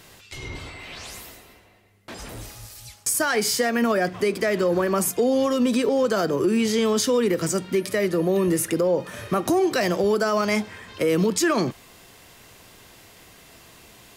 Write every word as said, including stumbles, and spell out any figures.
さあ、いち試合目の方やっていきたいと思います。オール右オーダーの初陣を勝利で飾っていきたいと思うんですけど、まあ、今回のオーダーはね、えー、もちろん、